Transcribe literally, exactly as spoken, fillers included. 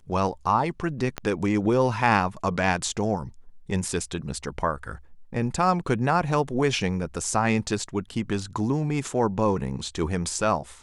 "Well, I predict that we will have a bad storm," insisted Mister Parker, and Tom could not help wishing that the scientist would keep his gloomy forebodings to himself.